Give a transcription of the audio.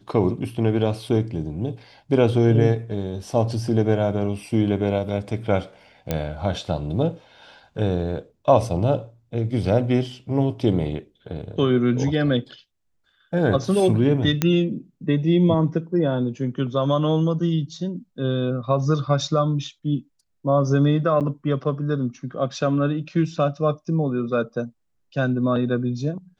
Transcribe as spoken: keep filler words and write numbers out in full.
kavurup üstüne biraz su ekledin mi? Biraz öyle Hmm. e, salçasıyla beraber o suyuyla beraber tekrar e, haşlandı mı? E, al sana e, güzel bir nohut yemeği e, Doyurucu ortaya. yemek. Evet, Aslında o sulu yemek. dediğin dediğin mantıklı yani. Çünkü zaman olmadığı için e, hazır haşlanmış bir malzemeyi de alıp yapabilirim. Çünkü akşamları iki üç saat vaktim oluyor zaten kendime ayırabileceğim.